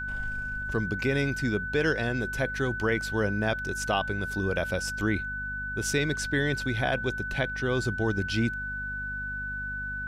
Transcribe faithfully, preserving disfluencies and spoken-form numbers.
From beginning to the bitter end, the Tektro brakes were inept at stopping the Fluid F S three. The same experience we had with the Tektros aboard the G